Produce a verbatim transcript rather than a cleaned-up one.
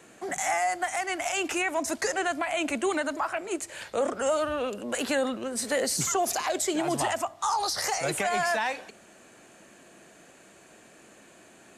En, en in één keer, want we kunnen het maar één keer doen. En dat mag er niet een beetje soft uitzien. Je ja, moet even alles geven. Kijk, ik zei...